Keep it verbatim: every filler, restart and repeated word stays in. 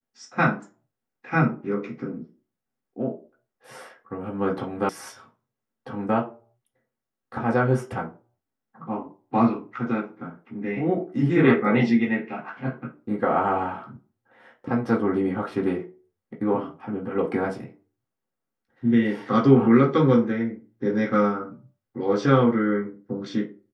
스탄, 탄 이렇게 뜹니다. 오, 그럼 한번 정답. 정답 카자흐스탄. 어, 맞아. 카자흐스탄. 근데 오, 이게 힌트를 많이 맞다고? 주긴 했다. 그러니까 아 탄자 돌림이 확실히 이거 어. 하면 별로 없긴 하지. 근데 나도 아, 몰랐던 건데 얘네가 러시아어를 공식